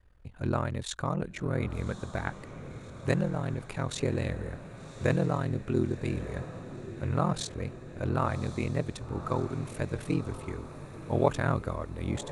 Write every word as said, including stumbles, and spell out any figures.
a line of scarlet geranium at the back, then a line of calceolaria, then a line of blue lobelia, and lastly a line of the inevitable golden feather feverfew, or what our gardener used to